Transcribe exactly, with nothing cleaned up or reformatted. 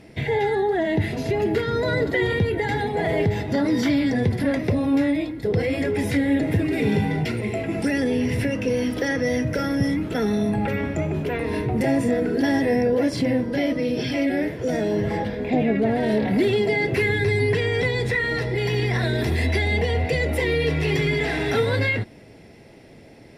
Doesn't matter what your baby hate or love. Hate or love. 네가 가는 길에 drop me off. 가볍게 take it off. 오늘